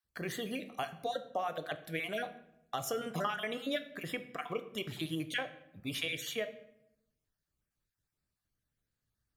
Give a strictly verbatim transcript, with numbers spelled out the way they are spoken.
कृषिः अल्पोत्पादकत्वेन असन्धारणीयकृषिप्रवृत्तिभिः च विशेष्य